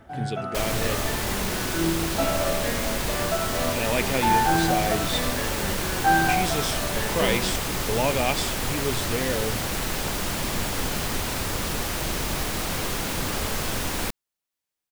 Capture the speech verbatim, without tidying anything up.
of the Godhead. And I like how you emphasize Jesus Christ, the Logos. He was there